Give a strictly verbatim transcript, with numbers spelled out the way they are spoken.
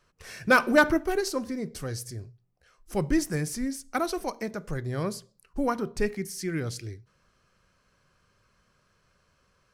Now, we are preparing something interesting for businesses and also for entrepreneurs who want to take it seriously.